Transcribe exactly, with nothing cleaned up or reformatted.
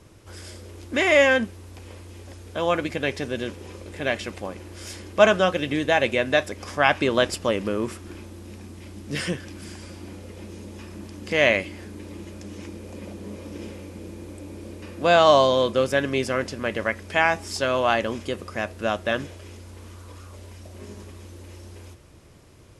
Man! I want to be connected to the connection point. But I'm not going to do that again. That's a crappy Let's Play move. Okay. Well, those enemies aren't in my direct path, so I don't give a crap about them.